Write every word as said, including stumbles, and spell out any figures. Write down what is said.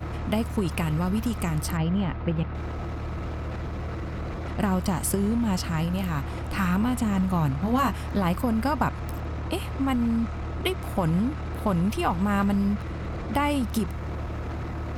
ได้คุยกันว่าวิธีการใช้เนี่ยเป็นยังไงเราจะซื้อมาใช้เนี่ยค่ะถามอาจารย์ก่อนเพราะว่าหลายคนก็แบบเอ๊ะมันได้ผลผลที่ออกมามันได้กี่